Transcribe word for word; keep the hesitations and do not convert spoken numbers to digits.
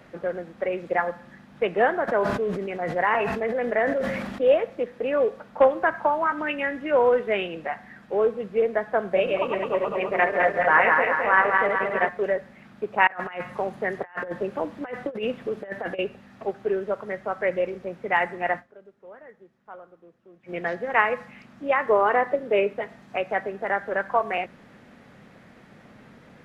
em torno de três graus, chegando até o sul de Minas Gerais, mas lembrando que esse frio conta com a manhã de hoje ainda. Hoje o dia ainda também começou com temperaturas baixas, claro que as temperaturas ficaram mais concentradas em pontos mais turísticos. Dessa vez o frio já começou a perder intensidade em áreas produtoras, isso falando do sul de Minas Gerais, e agora a tendência é que a temperatura comece